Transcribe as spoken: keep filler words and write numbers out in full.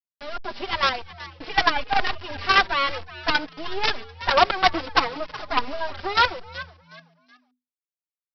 ว่าเขาคิดอะไรคิดอะไรก็นัดกินข้าวกันตอนเที่ยงแต่ว่ามึงมาถึงสองสองโมงครึ่ง